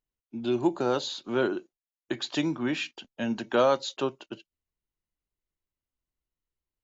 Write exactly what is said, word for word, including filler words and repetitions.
The hookahs were extinguished and the guards stood at